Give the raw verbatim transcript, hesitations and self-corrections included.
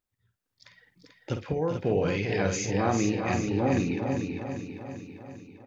The poor boy has salami and bologna.